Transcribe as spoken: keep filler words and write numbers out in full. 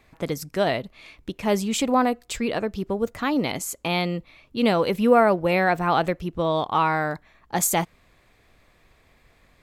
that is good, because you should want to treat other people with kindness. And, you know, if you are aware of how other people are assessed